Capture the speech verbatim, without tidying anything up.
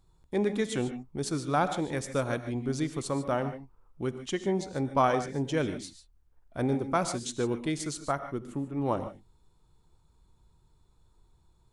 In the kitchen, Missus Latch and Esther had been busy for some time with chickens and pies and jellies, and in the passage there were cases packed with fruit and wine.